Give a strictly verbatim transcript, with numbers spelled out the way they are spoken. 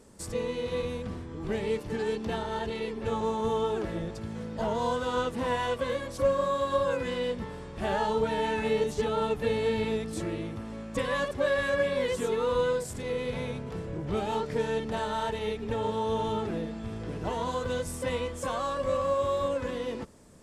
Wave could not ignore it. All of heaven's roaring. Hell, where is your victory? Death, where is your sting? The world could not ignore it. When all the saints are roaring.